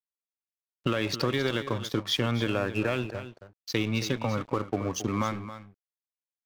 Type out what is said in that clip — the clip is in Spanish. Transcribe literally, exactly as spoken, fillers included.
La historia de la construcción de la Giralda se inicia con el cuerpo musulmán.